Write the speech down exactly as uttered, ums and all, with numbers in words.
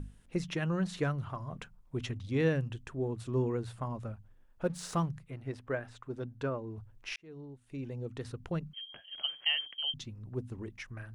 His generous young heart, which had yearned towards Laura's father, had sunk in his breast with a dull, chill feeling of disappointment with the rich man.